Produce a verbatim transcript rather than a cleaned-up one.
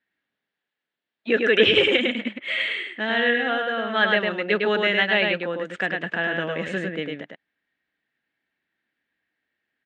ゆっくり。なるほど。まあでもね、旅行で長い旅行で疲れた体を休めてみたい。